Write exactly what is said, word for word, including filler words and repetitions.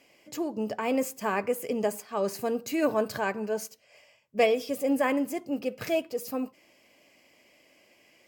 Tugend eines Tages in das Haus von Tyron tragen wirst, welches in seinen Sitten geprägt ist vom